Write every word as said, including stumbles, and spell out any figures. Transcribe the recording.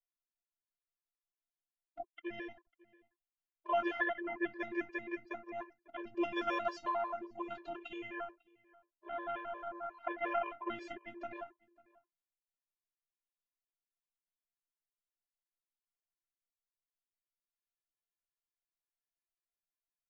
كل أسمع أغنية تركية حاجة كويسة جدا يعني.